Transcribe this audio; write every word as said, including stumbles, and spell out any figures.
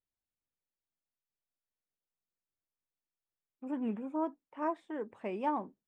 不是，你不是说他是培养？